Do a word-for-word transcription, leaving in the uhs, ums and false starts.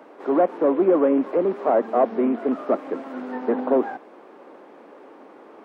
Correct or rearrange any part of the construction. This close...